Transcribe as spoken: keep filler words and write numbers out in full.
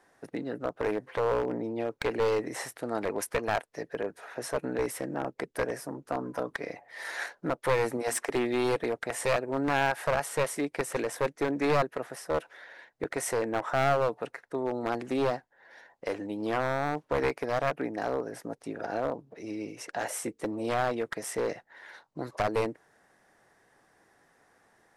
Los niños no, por ejemplo, un niño que le dices tú no le gusta el arte, pero el profesor le dice no, que tú eres un tonto, que no puedes ni escribir, yo que sé, alguna frase así que se le suelte un día al profesor, yo que sé, enojado porque tuvo un mal día. El niño puede quedar arruinado, desmotivado, y así tenía, yo que sé, un talento